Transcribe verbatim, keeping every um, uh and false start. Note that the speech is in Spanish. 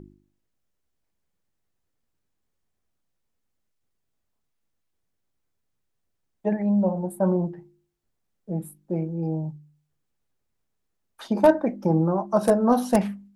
Qué lindo, honestamente. Este, fíjate que no, o sea, no sé.